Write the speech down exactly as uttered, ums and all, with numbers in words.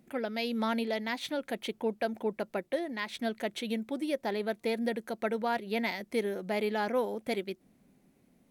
கிழமை மாநில நேஷனல் கட்சி கூட்டம் கூட்டப்பட்டு நேஷனல் கட்சியின் புதிய தலைவர் தேர்ந்தெடுக்கப்படுவார் என திரு பரிலாரோ தெரிவித்தார்.